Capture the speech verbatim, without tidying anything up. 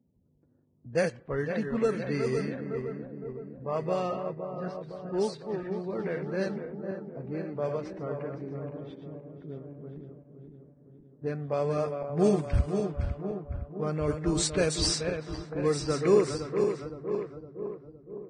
That particular day, Baba just spoke a few words and then again Baba started giving Krishna to everybody. Then Baba moved, moved, moved one or two steps towards the door.